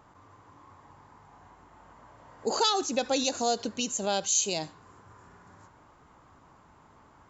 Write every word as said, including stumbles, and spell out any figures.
уха у тебя поехала тупица вообще